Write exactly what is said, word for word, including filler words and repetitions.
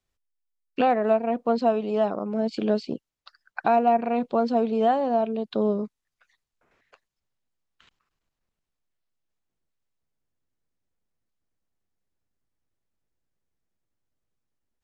Claro, la responsabilidad, vamos a decirlo así. A la responsabilidad de darle todo.